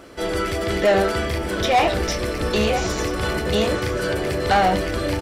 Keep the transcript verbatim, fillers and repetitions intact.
The cat is in a